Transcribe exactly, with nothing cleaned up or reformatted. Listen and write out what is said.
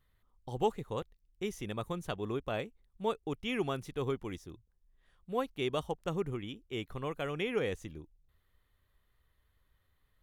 অৱশেষত এই চিনেমাখন চাবলৈ পাই মই অতি ৰোমাঞ্চিত হৈ পৰিছোঁ! মই কেইবা সপ্তাহো ধৰি এইখনৰ কাৰণেই ৰৈ আছিলোঁ।